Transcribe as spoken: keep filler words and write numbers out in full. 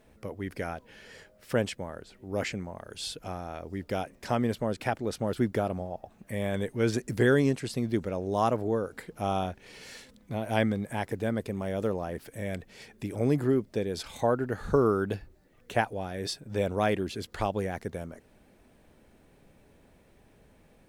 But we've got French Mars, Russian Mars, uh, we've got communist Mars, capitalist Mars, we've got them all. And it was very interesting to do, but a lot of work. Uh, I'm an academic in my other life, and the only group that is harder to herd cat-wise than writers is probably academic.